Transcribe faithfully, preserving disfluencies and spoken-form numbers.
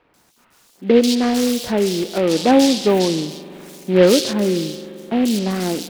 Đêm nay thầy ở đâu rồi? Nhớ thầy em lại